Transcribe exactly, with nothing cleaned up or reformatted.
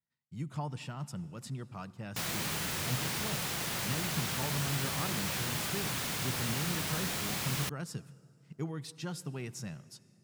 You call the shots on what's in your podcast feed. And guess what? Now you can call them on your auto insurance too with the Name Your Price tool from Progressive. It works just the way it sounds.